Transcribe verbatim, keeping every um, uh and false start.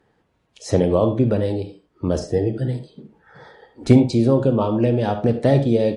Synagogue भी बनेंगे, मस्जिदें भी बनेंगी। जिन चीज़ों के मामले में आपने तय किया है